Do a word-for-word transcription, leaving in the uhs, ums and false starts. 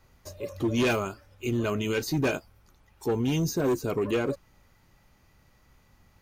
estudiaba en la universidad, comienza a desarrollarse